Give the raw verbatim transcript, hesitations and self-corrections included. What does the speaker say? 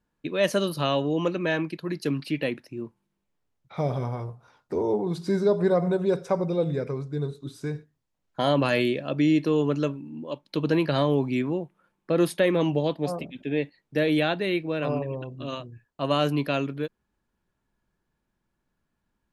वो ऐसा तो था, वो मतलब मैम की थोड़ी चमची टाइप थी वो। हाँ हाँ हाँ। तो उस चीज का फिर हमने भी अच्छा बदला लिया था उस दिन उस, उससे। हाँ भाई, अभी तो मतलब अब तो पता नहीं कहाँ होगी वो। पर उस टाइम हम बहुत मस्ती हाँ करते थे। द- याद है एक बार हमने हाँ मतलब अ, बिल्कुल। आवाज निकाल